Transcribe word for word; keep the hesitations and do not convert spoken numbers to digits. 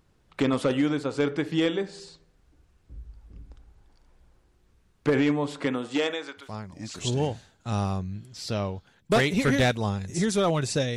que nos ayudes a serte fieles. Pedimos que nos llenes de tu... Cool. Um, so, great here, for deadlines. Here's what I want to say.